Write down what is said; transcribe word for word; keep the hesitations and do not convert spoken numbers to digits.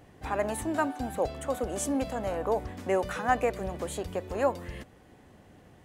바람이 순간 풍속, 초속 이십 미터 내외로 매우 강하게 부는 곳이 있겠고요.